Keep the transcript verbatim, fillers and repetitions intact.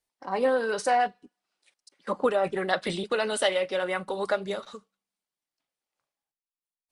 Ah, yo, o sea, yo juraba que era una película, no sabía que lo habían como cambiado.